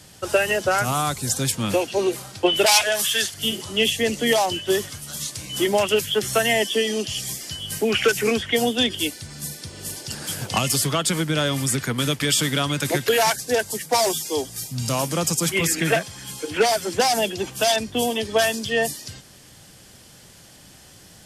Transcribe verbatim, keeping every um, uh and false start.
Antenie, tak? Tak, jesteśmy. To po, pozdrawiam wszystkich nieświętujących i może przestaniecie już puszczać ruskie muzyki. Ale to słuchacze wybierają muzykę, my do pierwszej gramy tak no jak... No to ja chcę jakąś polską. Dobra, to coś I polskiego. Zenek z akcentu niech będzie.